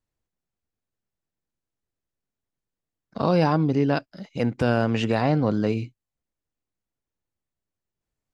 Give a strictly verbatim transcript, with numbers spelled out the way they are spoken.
اه يا عم، ليه لا؟ انت مش جعان ولا ايه؟